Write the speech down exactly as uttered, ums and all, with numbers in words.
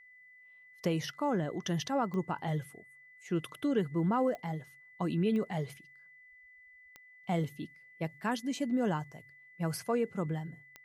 W tej szkole uczęszczała grupa elfów, wśród których był mały elf o imieniu Elfik. Elfik, jak każdy siedmiolatek, miał swoje problemy.